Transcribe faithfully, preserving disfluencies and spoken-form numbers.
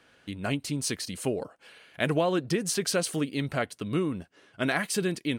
in nineteen sixty-four, and while it did successfully impact the moon, an accident in